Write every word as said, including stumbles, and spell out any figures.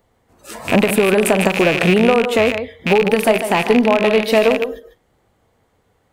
అంటే ఫ్లోరల్స్ అంతా కూడా గ్రీన్ లో వచ్చాయి. Both the side satin border ఇచ్చారు.